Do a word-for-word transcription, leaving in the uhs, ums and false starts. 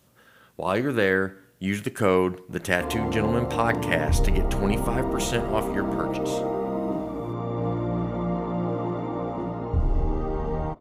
While you're there, use the code The Tattooed Gentleman Podcast to get twenty-five percent off your purchase.